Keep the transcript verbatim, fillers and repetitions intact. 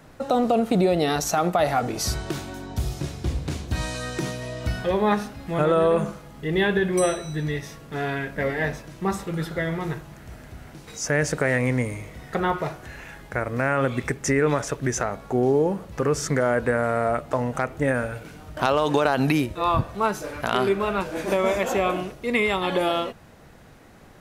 Tonton videonya sampai habis. Halo Mas, mau Halo. Nanya, ini ada dua jenis uh, T W S. Mas lebih suka yang mana? Saya suka yang ini. Kenapa? Karena lebih kecil, masuk di saku, terus nggak ada tongkatnya. Halo, gue Randi. Oh, Mas, pilih mana? T W S yang ini yang ada